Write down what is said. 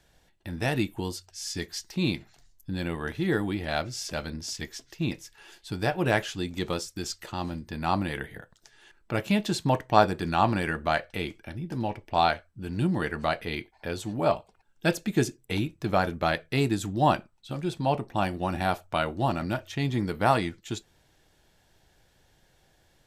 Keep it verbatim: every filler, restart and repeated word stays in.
and that equals sixteen. And then over here we have seven sixteenths. So that would actually give us this common denominator here. But I can't just multiply the denominator by eight. I need to multiply the numerator by eight as well. That's because eight divided by eight is one. So I'm just multiplying one half by one. I'm not changing the value, just